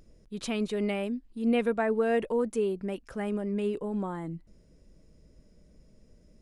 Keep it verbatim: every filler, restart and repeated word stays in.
You change your name, you never by word or deed make claim on me or mine.